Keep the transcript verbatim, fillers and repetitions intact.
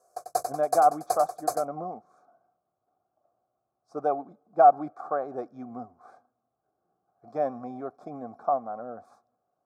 And that, God, we trust you're going to move. So that, we, God, we pray that you move. Again, may your kingdom come on earth